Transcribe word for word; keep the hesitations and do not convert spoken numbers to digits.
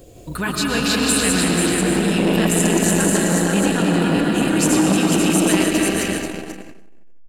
Graduation ceremony from the University of London in London. Here is to